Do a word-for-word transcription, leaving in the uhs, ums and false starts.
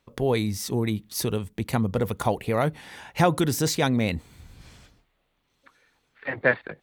Boy, he's already sort of become a bit of a cult hero. How good is this young man? Fantastic.